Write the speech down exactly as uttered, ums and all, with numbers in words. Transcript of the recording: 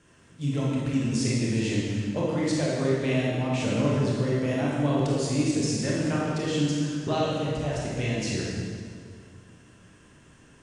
You don't compete in the same division. Oak Creek's got a great band. Waukesha North has a great band. I'm from Wauwatosa East. There's some different competitions. A lot of fantastic bands here.